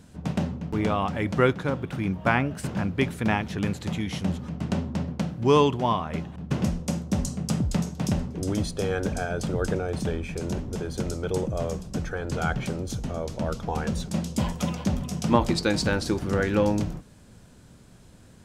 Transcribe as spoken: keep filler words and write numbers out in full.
We are a broker between banks and big financial institutions worldwide. We stand as an organization that is in the middle of the transactions of our clients. Markets don't stand still for very long.